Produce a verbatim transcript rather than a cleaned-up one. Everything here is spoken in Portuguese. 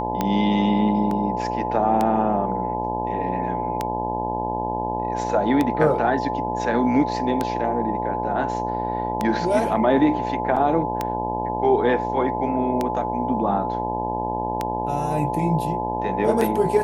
E diz que tá... É, saiu de cartaz, o que saiu muitos cinemas tiraram ele de cartaz. E os, é. a maioria que ficaram ficou, é, foi como tá como dublado. Ah, entendi. Entendeu? É, mas porque